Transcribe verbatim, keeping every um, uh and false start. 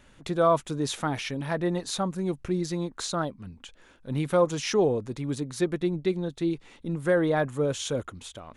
after this fashion had in it something of pleasing excitement, and he felt assured that he was exhibiting dignity in very adverse circumstance.